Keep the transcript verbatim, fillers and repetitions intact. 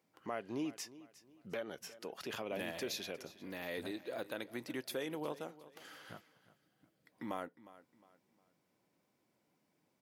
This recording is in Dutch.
Maar niet Bennett, toch? Die gaan we daar nee, niet tussen zetten. Nee, nee. De, uiteindelijk wint hij er twee in de Vuelta. Ja. Maar